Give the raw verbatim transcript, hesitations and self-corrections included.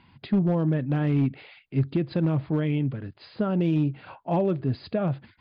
too warm at night. It gets enough rain, but it's sunny, all of this stuff.